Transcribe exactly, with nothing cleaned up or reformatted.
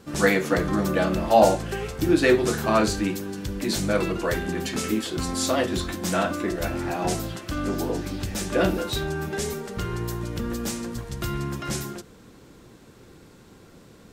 Ray of Fred room down the hall, he was able to cause the piece of metal to break into two pieces. The scientists could not figure out how in the world he had done this.